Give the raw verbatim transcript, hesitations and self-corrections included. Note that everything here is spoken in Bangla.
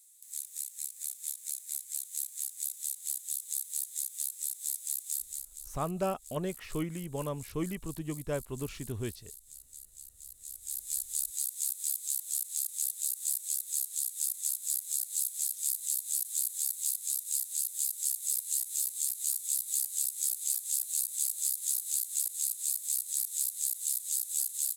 সান্দা অনেক শৈলী বনাম শৈলী প্রতিযোগিতায় প্রদর্শিত হয়েছে।